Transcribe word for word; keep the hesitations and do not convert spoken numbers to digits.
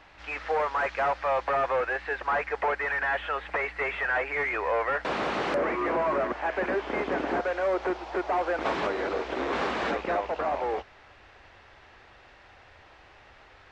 Key four, Mike Alpha Bravo. This is Mike aboard the International Space Station. I hear you, over. Thank you, over. Happy New Season. Happy New two thousand. Mike Alpha Bravo.